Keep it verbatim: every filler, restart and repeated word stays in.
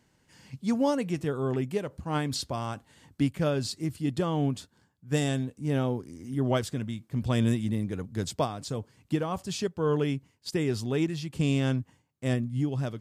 You want to get there early, get a prime spot, because if you don't, then, you know, your wife's going to be complaining that you didn't get a good spot. So get off the ship early, stay as late as you can, and you will have a